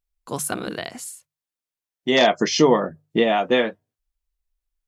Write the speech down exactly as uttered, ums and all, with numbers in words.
some of this. Yeah, for sure. Yeah, there.